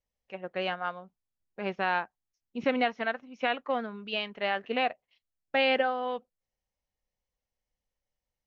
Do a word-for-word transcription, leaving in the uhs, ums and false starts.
que es lo que llamamos, pues esa inseminación artificial con un vientre de alquiler. Pero